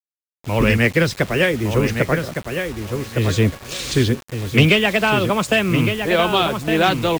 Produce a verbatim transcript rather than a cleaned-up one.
Molt bé. Dimecres cap allà i dijous cap allà. Cap allà i dijous cap allà. Sí, sí, sí. sí, sí. Minguella, què tal? Sí, sí. Com estem? Minguella, què tal? Sí, home, mirat del